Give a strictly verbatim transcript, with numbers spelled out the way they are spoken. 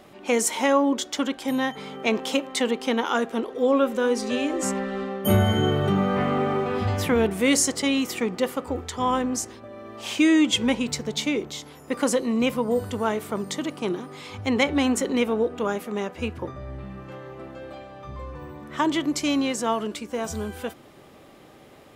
has held Turukina and kept Turukina open all of those years. Through adversity, through difficult times, huge mihi to the church because it never walked away from Turukina, and that means it never walked away from our people. one hundred and ten years old in two thousand fifteen.